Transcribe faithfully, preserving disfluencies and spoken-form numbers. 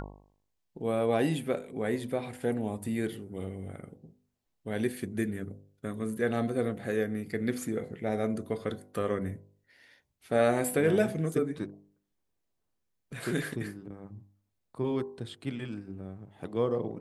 و- وأعيش بقى وأعيش بقى حرفيا وأطير و... و- وألف الدنيا بقى. فاهم قصدي؟ أنا عامة أنا بح... يعني كان نفسي يبقى الواحد عنده قوة خارقة الطيران يعني، فهستغلها في يعني النقطة دي. سبت سبت ال- قوة تشكيل الحجارة